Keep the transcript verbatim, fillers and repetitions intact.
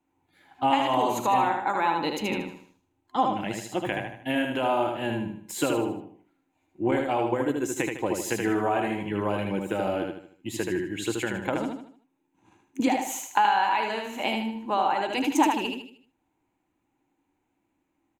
Oh, had a cool scar and, around it too. Oh, nice. Okay. And uh, and so where uh, where did this take place? You said you're riding you're riding with uh, you said your your sister and your cousin? Yes. Uh, I live in well, I lived in Kentucky.